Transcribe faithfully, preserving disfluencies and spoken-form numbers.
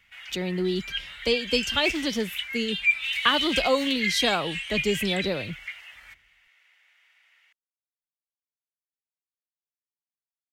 during the week. They they titled it as the adult-only show that Disney are doing.